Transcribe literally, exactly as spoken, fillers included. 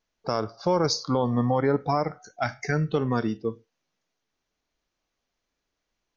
Dal Forest Lawn Memorial Park accanto al marito.